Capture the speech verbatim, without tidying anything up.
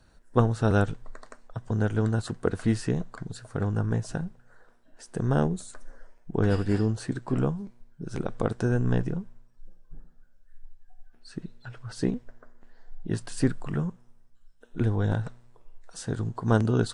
Vamos a dar a ponerle una superficie como si fuera una mesa. Este mouse, voy a abrir un círculo desde la parte de en medio, sí, algo así, y este círculo le voy a hacer un comando de